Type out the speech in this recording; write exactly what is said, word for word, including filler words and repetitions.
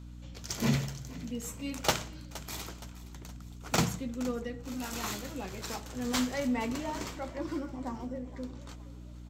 Biscuit বিস্কিটগুলো ওদের খুব লাগে, আমাদেরও লাগে। চপের মধ্যে এই ম্যাগি আর চপের মধ্যে আমাদের একটু